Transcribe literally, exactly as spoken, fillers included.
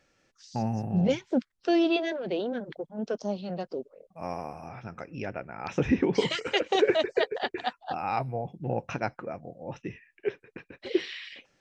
あ全部入りなので、今の子、本当大変だと思うよ。ああ、なんか嫌だな、それを。ああ、もう、もう科学はもうって。